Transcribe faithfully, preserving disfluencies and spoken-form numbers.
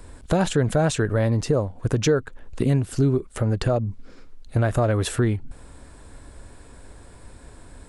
Faster and faster it ran until, with a jerk, the end flew from the tub, and I thought I was free.